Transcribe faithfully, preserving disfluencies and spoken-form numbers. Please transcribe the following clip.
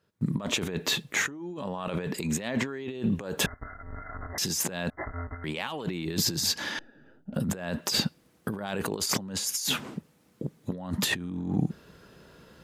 much of it true, a lot of it exaggerated, but is that reality is, is that radical Islamists want to